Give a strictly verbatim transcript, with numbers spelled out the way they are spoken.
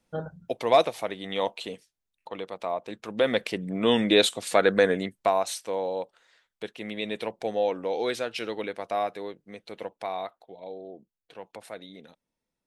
Ho provato a fare gli gnocchi con le patate. Il problema è che non riesco a fare bene l'impasto perché mi viene troppo mollo. O esagero con le patate, o metto troppa acqua, o troppa farina.